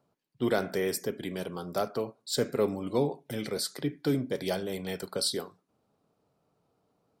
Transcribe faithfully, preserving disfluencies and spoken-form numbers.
Durante este primer mandato se promulgó el Rescripto Imperial en Educación.